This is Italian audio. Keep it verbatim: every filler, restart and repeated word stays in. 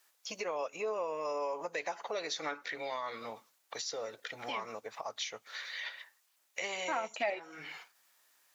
Ti dirò, io, vabbè, calcola che sono al primo anno, questo è il primo Sì. anno che faccio. Ah, E, ok. ehm,